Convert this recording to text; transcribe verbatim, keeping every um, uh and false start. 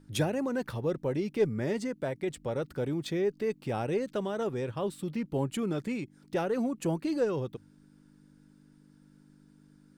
જ્યારે મને ખબર પડી કે મેં જે પેકેજ પરત કર્યું છે તે ક્યારેય તમારા વેરહાઉસ સુધી પહોંચ્યું નથી, ત્યારે હું ચોંકી ગયો હતો.